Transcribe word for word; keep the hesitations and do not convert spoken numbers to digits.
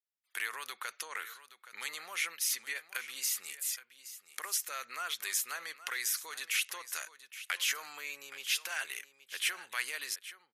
природу которых мы не можем себе объяснить. Просто однажды с нами происходит что-то, о чем мы и не мечтали, о чем боялись